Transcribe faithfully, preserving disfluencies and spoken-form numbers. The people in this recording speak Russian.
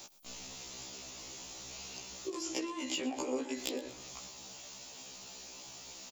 Быстрее, чем кролики.